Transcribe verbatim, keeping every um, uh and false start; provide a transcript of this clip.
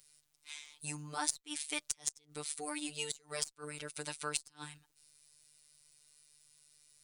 You must be fit tested before you use your respirator for the first time.